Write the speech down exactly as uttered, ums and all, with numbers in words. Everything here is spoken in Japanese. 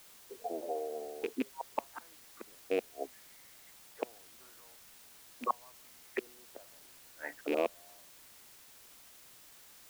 こう、いろんなタイプの、そう、いろいろ回ってみたらいいんじゃないかな。